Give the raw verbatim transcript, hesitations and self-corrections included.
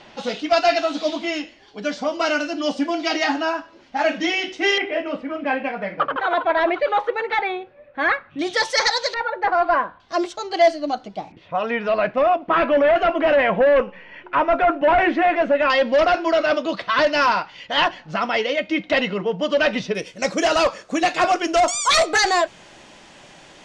কি বাতা কথা কব কি ওই যে সোমবার আড়াতে নসিমন গাড়ি আহ না আরে দি ঠিক এই নসিমন গাড়ি টাকা দেখ কালা পড়া আমি তো নসিমন গাড়ি হ্যাঁ নিজের চেহারা যেটা আমাকে দেখাওগা আমি সুন্দর আছি তোমার থেকে শালির জ্বালায় তো পাগল হয়ে যাবো গারে হন আমাকে বয়স হয়ে গেছে গা এই মোড়ান মোড়ান আমাকে খায় না হ্যাঁ জামাই রে টিটকারি করবো বোঝো না কিসের না খুলে লাও খুলে কাপড় পিন্দো ওই বানার